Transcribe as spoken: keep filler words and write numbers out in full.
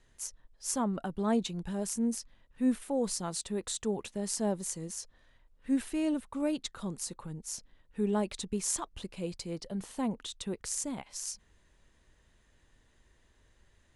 some obliging persons who force us to extort their services, who feel of great consequence, who like to be supplicated and thanked to excess.